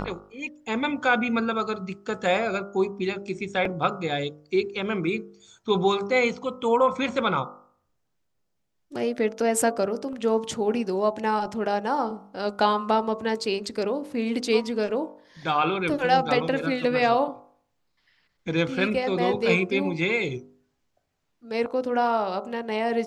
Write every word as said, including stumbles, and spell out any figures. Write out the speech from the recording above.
एक एमएम का भी मतलब अगर दिक्कत है, अगर कोई पिलर किसी साइड भाग गया है एक एमएम भी, तो बोलते हैं इसको तोड़ो फिर से बनाओ। भाई फिर तो ऐसा करो, तुम जॉब छोड़ ही दो अपना, थोड़ा ना अ, काम वाम अपना चेंज करो, फील्ड तो चेंज करो, डालो रेफरेंस, थोड़ा डालो बेटर मेरा, फील्ड तो मैं में आओ। सब ठीक रेफरेंस है, तो दो मैं कहीं देखती पे हूँ, मुझे। मेरे को थोड़ा अपना नया